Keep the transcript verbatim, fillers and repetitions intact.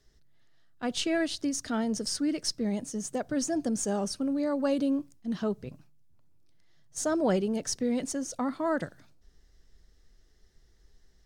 I cherish these kinds of sweet experiences that present themselves when we are waiting and hoping. Some waiting experiences are harder.